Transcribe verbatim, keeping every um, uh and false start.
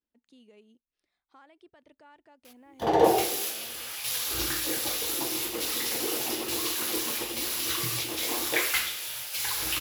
کی گئی، حالانکہ پترکار کا کہنا ہے